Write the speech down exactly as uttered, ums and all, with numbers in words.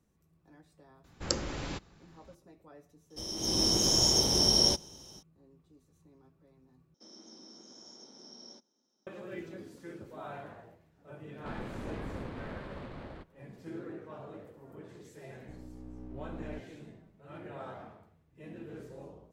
and our staff, and help us make wise decisions. In Jesus' name I pray, amen. Pledge allegiance to the flag of the United States of America and to the republic for which it stands, one nation, under God, indivisible,